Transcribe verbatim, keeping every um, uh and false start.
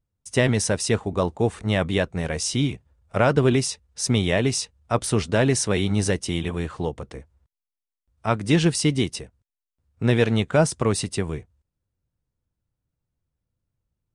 Гостями со всех уголков необъятной России радовались, смеялись, обсуждали свои незатейливые хлопоты. А где же все дети? Наверняка спросите вы.